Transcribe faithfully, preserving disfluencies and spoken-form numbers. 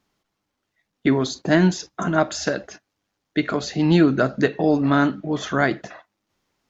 He was tense and upset, because he knew that the old man was right.